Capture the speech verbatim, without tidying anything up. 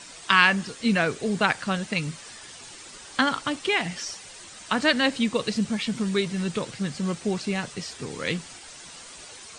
and, you know, all that kind of thing. And I guess, I don't know if you got this impression from reading the documents and reporting out this story,